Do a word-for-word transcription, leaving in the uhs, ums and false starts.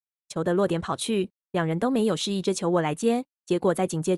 球的落点跑去，两人都没有示意这球我来接。结果在警戒